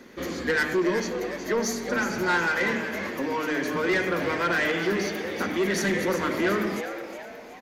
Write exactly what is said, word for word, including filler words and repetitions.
de la Q dos, yo os trasladaré, como les podría trasladar a ellos, también esa información